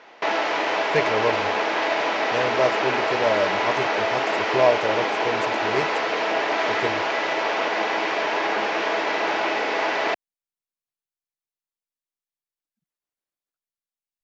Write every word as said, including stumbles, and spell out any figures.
فكرة برضه. نعمل بقى في كل كده محطة محطة إقلاع وطيارات في كل سطح بيت وكده.